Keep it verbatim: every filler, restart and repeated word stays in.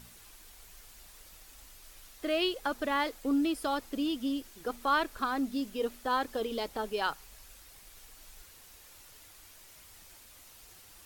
त्रेई अप्रैल उन्नी सौ त्रीह् गी गफ्फार खान गी गिरफ्तार करी लैता गेआ।